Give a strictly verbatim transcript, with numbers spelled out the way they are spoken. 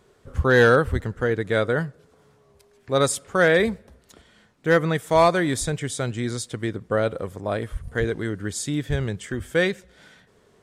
Prayer, if we can pray together. Let us pray. Dear Heavenly Father, you sent your Son Jesus to be the bread of life. Pray that we would receive him in true faith